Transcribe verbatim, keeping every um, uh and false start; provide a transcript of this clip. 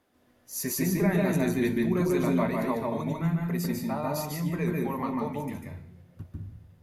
Se centra en las desventuras de la pareja homónima, presentada siempre de forma cómica.